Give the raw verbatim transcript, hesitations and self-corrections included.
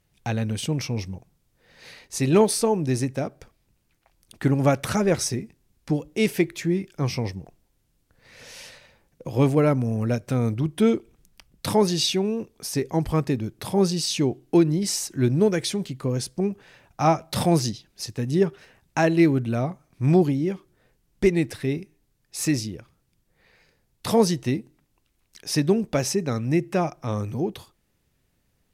à la notion de changement. C'est l'ensemble des étapes que l'on va traverser pour effectuer un changement. Revoilà mon latin douteux. Transition, c'est emprunté de transitio onis, le nom d'action qui correspond à transi, c'est-à-dire aller au-delà, mourir, pénétrer, saisir. Transiter, c'est donc passer d'un état à un autre,